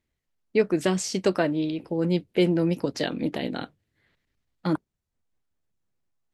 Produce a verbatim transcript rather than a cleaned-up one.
よく雑誌とかに、こう、日編のみこちゃんみたいな、あ、